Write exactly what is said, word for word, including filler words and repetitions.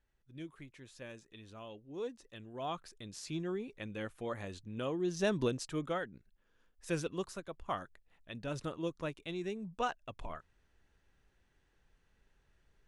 The new creature says it is all woods and rocks and scenery and therefore has no resemblance to a garden. It says it looks like a park and does not look like anything but a park.